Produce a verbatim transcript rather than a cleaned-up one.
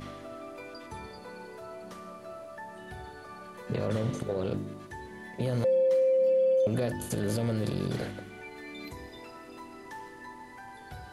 يا رب ولا يا انا رجعت لزمن ال